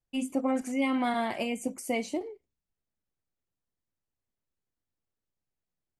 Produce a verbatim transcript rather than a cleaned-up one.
Listo, ¿cómo es que se llama? Eh, Succession.